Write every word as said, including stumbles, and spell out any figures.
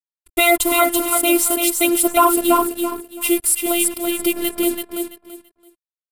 Fair to hard to say such things about you, she exclaimed indignantly.